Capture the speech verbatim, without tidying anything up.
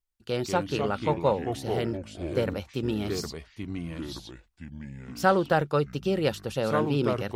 sakilla kokoukseen, tervehti mies. Salu tarkoitti kirjastoseuran viime kertaa.